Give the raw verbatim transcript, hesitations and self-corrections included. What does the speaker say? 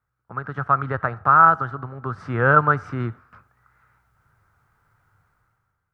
momento onde a família está em paz, onde todo mundo se ama e se